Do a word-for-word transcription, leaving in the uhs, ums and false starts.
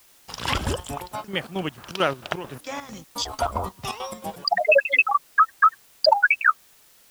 Смех, ну быть, против.